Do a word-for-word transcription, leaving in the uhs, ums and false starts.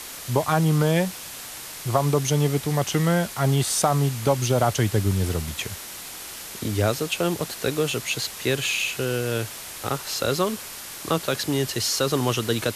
bo ani my wam dobrze nie wytłumaczymy, ani sami dobrze raczej tego nie zrobicie. Ja zacząłem od tego, że przez pierwszy a, sezon, no tak mniej więcej sezon, może delikatnie